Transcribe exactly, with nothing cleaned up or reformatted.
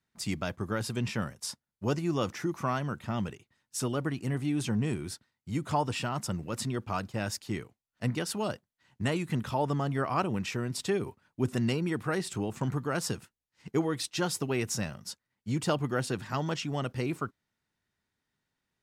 To you by Progressive Insurance. Whether you love true crime or comedy, celebrity interviews or news, you call the shots on what's in your podcast queue. And guess what? Now you can call them on your auto insurance too with the Name Your Price tool from Progressive. It works just the way it sounds. You tell Progressive how much you want to pay for